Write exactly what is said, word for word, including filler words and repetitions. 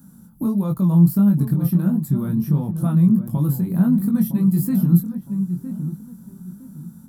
We'll work alongside the Commissioner to ensure planning, policy and commissioning decisions